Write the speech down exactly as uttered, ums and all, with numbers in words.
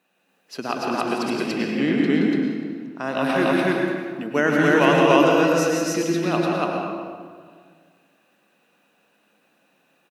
So that's what puts me into a good mood. And I hope, I hope you know, wherever you are, the world is good as well.